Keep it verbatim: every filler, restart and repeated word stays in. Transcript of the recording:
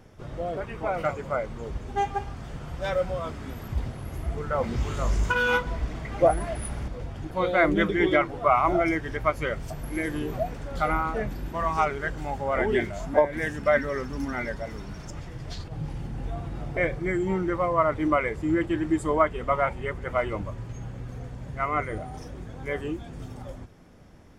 thirty-five. thirty-five, bro. Yeah, I'm more happy. Pull down, pull down. What? Before time, they do that for I'm going to let it pass. Lady, can I borrow house, let me go again. Lady by the Lumuna like a loom. Eh, you never were at Himalaya. You actually be so watching, but I have the Fayomba. Yamalega. Lady.